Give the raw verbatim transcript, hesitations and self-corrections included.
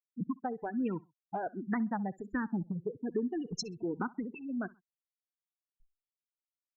thuốc tây quá nhiều. Ờ, đành rằng là chúng ta phải thực hiện theo đúng cái liệu trình của bác sĩ, nhưng mà